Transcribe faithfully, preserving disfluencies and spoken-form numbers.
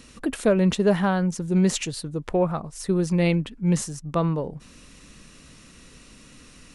it fell into the hands of the mistress of the poorhouse, who was named Missus Bumble.